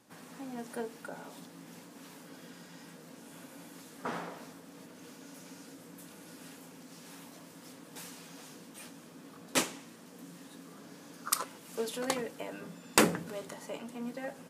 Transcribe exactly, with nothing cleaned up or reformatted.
Ai, let's go, go. It was really um weird this second time you do it.